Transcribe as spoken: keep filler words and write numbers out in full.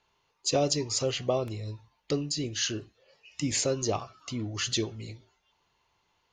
嘉靖三十八年，登进士第三甲第五十九名。